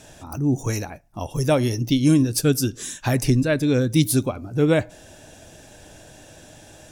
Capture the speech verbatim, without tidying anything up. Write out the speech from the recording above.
马路回来，哦，回到原地，因为你的车子还停在这个地质馆嘛，对不对？